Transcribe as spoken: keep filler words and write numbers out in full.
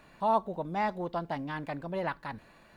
พ่อกูกับแม่กูตอนแต่งงานกันก็ไม่ได้รักกัน